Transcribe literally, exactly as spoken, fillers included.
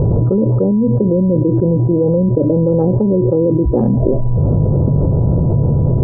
Plymouth venne definitivamente abbandonata dai suoi abitanti.